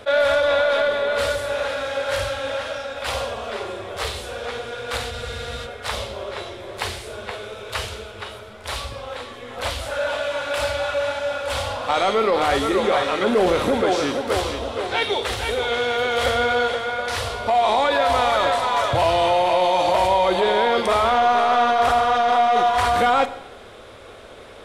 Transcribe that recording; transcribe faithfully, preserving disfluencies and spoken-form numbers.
حرم رقیه یا همه نوع خون بشید. بگو پاهای من پاهای من خط